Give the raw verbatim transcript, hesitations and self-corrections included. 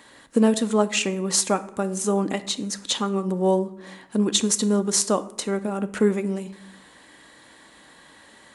The note of luxury was struck by the Zorn etchings which hung on the wall, and which Mister Milburgh stopped to regard approvingly.